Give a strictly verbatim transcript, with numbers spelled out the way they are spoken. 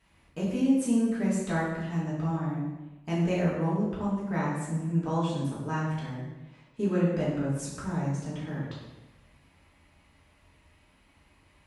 If he had seen Chris dart behind the barn and there roll upon the grass in convulsions of laughter, he would have been both surprised and hurt.